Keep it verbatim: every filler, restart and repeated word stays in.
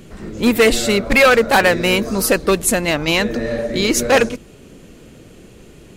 investir prioritariamente no setor de saneamento e espero que